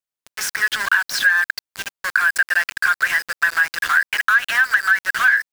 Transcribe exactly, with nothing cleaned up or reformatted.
a spiritual, abstract, meaningful concept that I can comprehend with my mind and heart. And I am my mind and heart.